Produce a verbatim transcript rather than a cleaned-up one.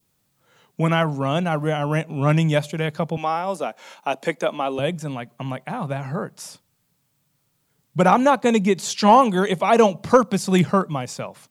When I run, I, re- I ran running yesterday a couple miles. I, I picked up my legs and like I'm like, ow, that hurts. But I'm not going to get stronger if I don't purposely hurt myself.